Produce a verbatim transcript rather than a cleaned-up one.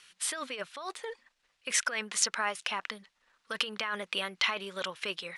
Sylvia Fulton? Exclaimed the surprised captain, looking down at the untidy little figure.